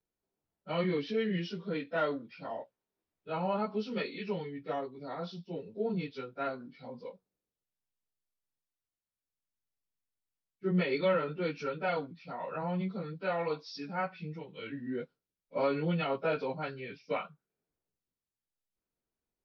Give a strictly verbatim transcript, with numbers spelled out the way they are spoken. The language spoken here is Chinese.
然后有些鱼是可以带五条，然后它不是每一种鱼带五条，它是总共你只能带五条走，就每一个人对只能带五条，然后你可能钓了其他品种的鱼，呃，如果你要带走的话你也算。